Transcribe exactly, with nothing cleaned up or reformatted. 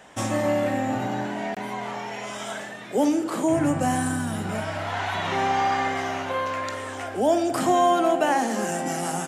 umkhulu baba, umkhulu baba.